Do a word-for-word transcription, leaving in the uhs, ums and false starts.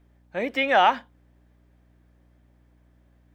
เฮ้ยจริงเหรอ